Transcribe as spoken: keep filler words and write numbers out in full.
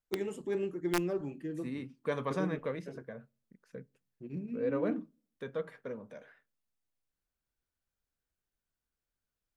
Yo no supe nunca que había un álbum, qué loco. Sí, cuando pasaban en el Coavisa sacaron. Exacto. Pero Mm. bueno, te toca preguntar.